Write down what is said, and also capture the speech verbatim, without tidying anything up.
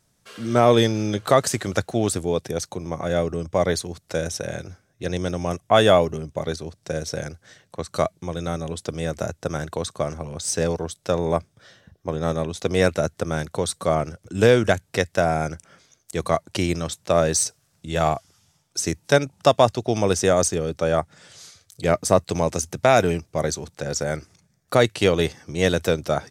Mä olin kaksikymmentäkuusivuotias, kun mä ajauduin parisuhteeseen. Ja nimenomaan ajauduin parisuhteeseen, koska mä olin aina ollut sitä mieltä, että mä en koskaan halua seurustella. Mä olin aina ollut sitä mieltä, että mä en koskaan löydä ketään, joka kiinnostaisi. Ja sitten tapahtui kummallisia asioita ja, ja sattumalta sitten päädyin parisuhteeseen. Kaikki oli mieletöntä